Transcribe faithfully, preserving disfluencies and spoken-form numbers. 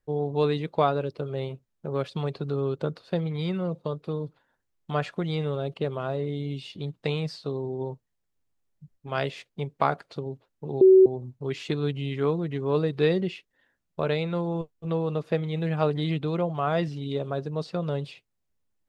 o vôlei de quadra também. Eu gosto muito do tanto feminino quanto masculino, né? Que é mais intenso, mais impacto o, o estilo de jogo de vôlei deles. Porém, no, no, no feminino os rallies duram mais e é mais emocionante.